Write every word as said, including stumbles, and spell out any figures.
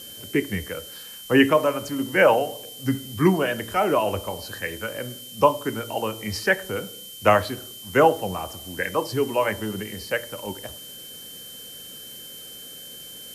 picknicken. Maar je kan daar natuurlijk wel de bloemen en de kruiden alle kansen geven. En dan kunnen alle insecten daar zich wel van laten voeden. En dat is heel belangrijk, willen we de insecten ook echt